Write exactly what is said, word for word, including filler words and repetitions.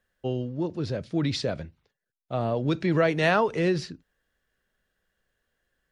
what was that, forty-seven. Uh, with me right now is